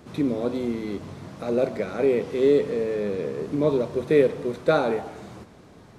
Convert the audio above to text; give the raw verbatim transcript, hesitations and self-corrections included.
in tutti i modi allargare e eh, in modo da poter portare